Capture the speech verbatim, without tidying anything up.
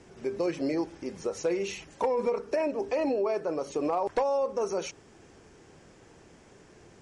de dois mil e dezesseis, convertendo em moeda nacional todas as